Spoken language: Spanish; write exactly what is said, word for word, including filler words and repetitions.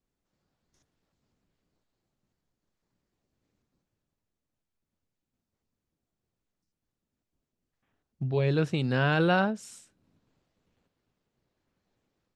Vuelo sin alas.